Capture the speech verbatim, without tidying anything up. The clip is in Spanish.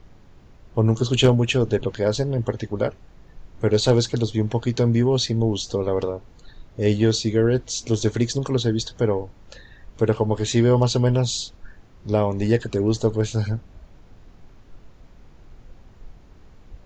o nunca he escuchado mucho de lo que hacen en particular, pero esa vez que los vi un poquito en vivo sí me gustó, la verdad. Ellos, Cigarettes, los de Freaks nunca los he visto, pero pero como que sí veo más o menos la ondilla que te gusta, pues. Ajá.